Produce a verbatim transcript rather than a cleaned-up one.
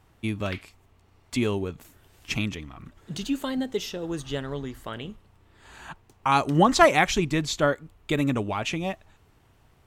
you like deal with changing them. Did you find that the show was generally funny? Uh, once I actually did start getting into watching it,